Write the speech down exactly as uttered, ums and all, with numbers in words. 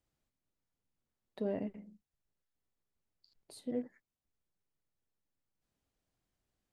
对，其实